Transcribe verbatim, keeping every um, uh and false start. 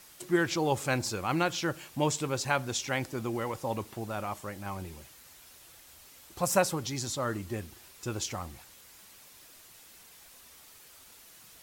spiritual offensive. I'm not sure most of us have the strength or the wherewithal to pull that off right now anyway. Plus, that's what Jesus already did to the strong man.